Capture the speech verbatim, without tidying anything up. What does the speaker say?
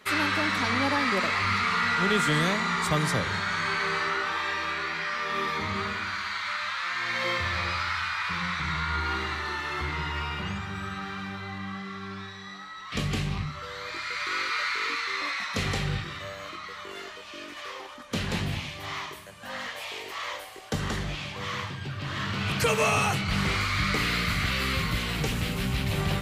그만큼 강렬한 노래. 문희중의 전설. Come on!